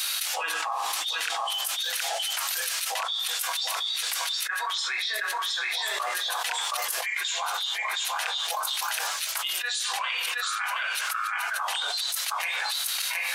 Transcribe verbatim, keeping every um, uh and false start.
Always pop, always pop, always pop, force, force, force, demonstration, demonstration, the biggest ones, biggest ones, force fire, in destroying, destroying, thousands, thousands,